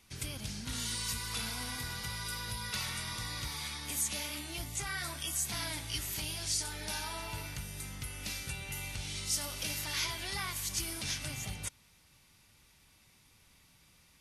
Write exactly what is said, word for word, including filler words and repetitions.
So if I have left you with a